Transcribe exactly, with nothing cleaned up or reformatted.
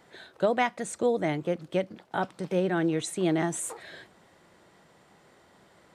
Go back to school then. Get, get up to date on your C N S